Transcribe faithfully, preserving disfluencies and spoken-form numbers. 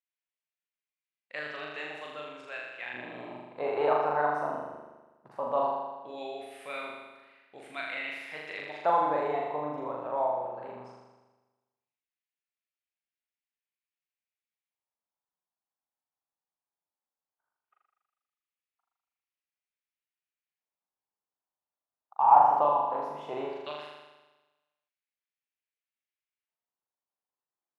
إيه طب أنت إيه المفضل بالنسبة لك؟ يعني يعني إيه إيه أكتر حاجة مثلًا بتفضّلها؟ وف وفي م يعني في حتّة المحت المحتوى بيبقى إيه يعني كوميدي والّا رعب والّا إيه مثلًا؟ عارفه طبعًا، بتاع يوسف الشريف. تحفة.